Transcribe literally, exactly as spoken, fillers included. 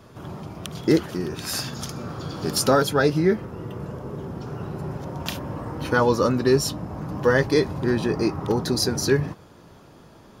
It is. It starts right here. Travels under this bracket. Here's your O two sensor.